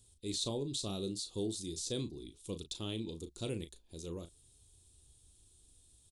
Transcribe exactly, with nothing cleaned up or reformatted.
A solemn silence holds the assembly, for the time of the Karanik has arrived.